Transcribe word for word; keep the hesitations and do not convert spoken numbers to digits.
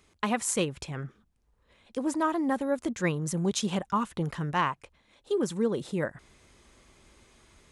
I have saved him. It was not another of the dreams in which he had often come back. He was really here.